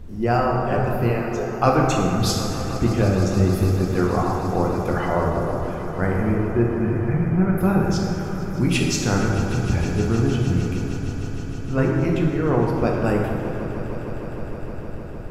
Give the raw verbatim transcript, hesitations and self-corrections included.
yell at the fans and other teams because they think that they're wrong or that they're horrible, right? I mean, I never thought of this. We should start a competitive religion league. Like intramurals, but like